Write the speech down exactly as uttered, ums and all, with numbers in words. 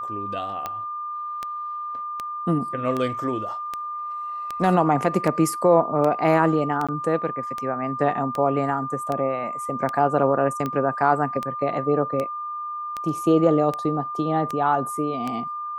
includa... Mm. che non lo includa. No, no, ma infatti capisco, uh, è alienante, perché effettivamente è un po' alienante stare sempre a casa, lavorare sempre da casa, anche perché è vero che ti siedi alle otto di mattina e ti alzi e